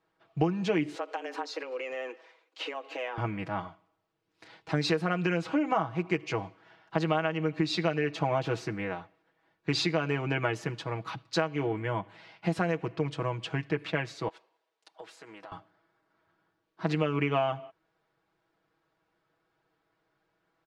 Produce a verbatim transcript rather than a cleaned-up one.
먼저 있었다는 사실을 우리는 기억해야 합니다. 당시의 사람들은 설마 했겠죠. 하지만 하나님은 그 시간을 정하셨습니다. 그 시간에 오늘 말씀처럼 갑자기 오며 해산의 고통처럼 절대 피할 수 없, 없습니다. 하지만 우리가